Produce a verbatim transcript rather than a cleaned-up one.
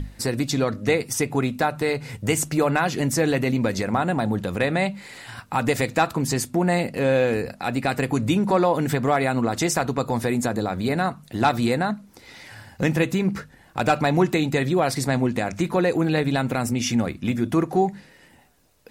serviciilor de securitate, de spionaj în țările de limbă germană mai multă vreme. A defectat, cum se spune, adică a trecut dincolo în februarie anul acesta, după conferința de la Viena, la Viena. Între timp a dat mai multe interviuri, a scris mai multe articole, unele vi le-am transmis și noi. Liviu Turcu,